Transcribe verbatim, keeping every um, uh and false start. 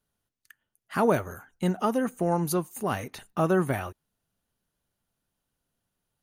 However, in other forms of flight, other values